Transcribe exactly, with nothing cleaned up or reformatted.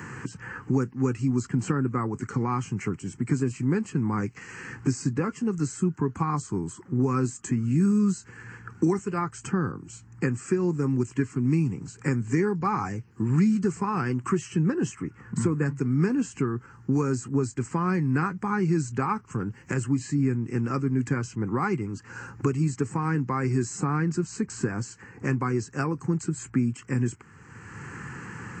what what he was concerned about with the Colossian churches. Because as you mentioned, Mike, the seduction of the super apostles was to use orthodox terms and fill them with different meanings, and thereby redefine Christian ministry, mm-hmm. so that the minister was was defined not by his doctrine, as we see in, in other New Testament writings, but he's defined by his signs of success and by his eloquence of speech and his